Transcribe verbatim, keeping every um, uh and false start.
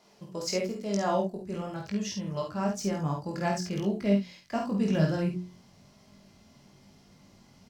Posjetitelja okupilo na ključnim lokacijama oko gradske luke kako bi gledali